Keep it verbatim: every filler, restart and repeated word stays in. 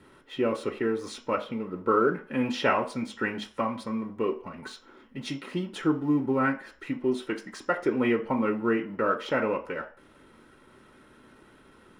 She also hears the splashing of the bird and shouts and strange thumps on the boat planks, and she keeps her blue-black pupils fixed expectantly upon the great dark shadow up there.